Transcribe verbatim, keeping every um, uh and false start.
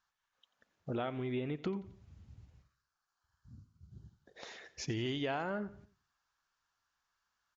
Hola, muy bien, ¿y tú? Sí, ya.